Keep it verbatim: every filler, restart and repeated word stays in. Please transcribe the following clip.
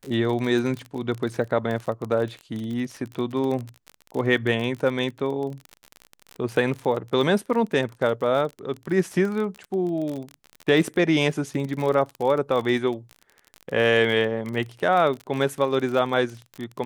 E eu mesmo, tipo, depois que acabar minha faculdade aqui, se tudo correr bem, também tô, tô saindo fora. Pelo menos por um tempo, cara. Pra, eu preciso, tipo, ter a experiência, assim, de morar fora. Talvez eu é, é, meio que ah, comece a valorizar mais